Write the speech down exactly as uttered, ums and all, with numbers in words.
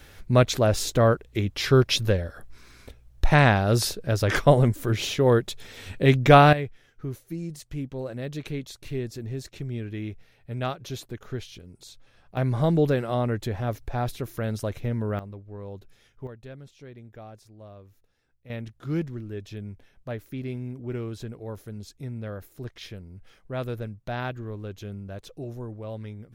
much less start a church there. Paz, as I call him for short, a guy who feeds people and educates kids in his community and not just the Christians. I'm humbled and honored to have pastor friends like him around the world who are demonstrating God's love and good religion by feeding widows and orphans in their affliction, rather than bad religion that's overwhelming